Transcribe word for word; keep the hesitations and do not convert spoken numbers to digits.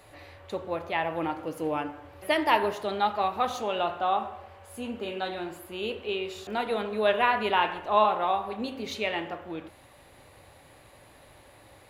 csoportjára vonatkozóan. Szent Ágostonnak a hasonlata szintén nagyon szép, és nagyon jól rávilágít arra, hogy mit is jelent a kultusz.